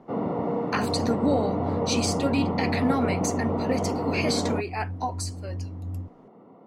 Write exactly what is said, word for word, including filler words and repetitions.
After the war, she studied economics and political history at Oxford.